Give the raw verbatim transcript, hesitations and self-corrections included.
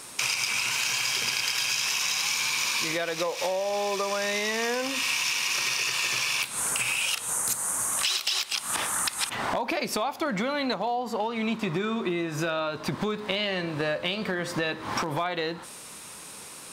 You gotta go all the way in. Okay, so after drilling the holes, all you need to do is uh, to put in the anchors that provided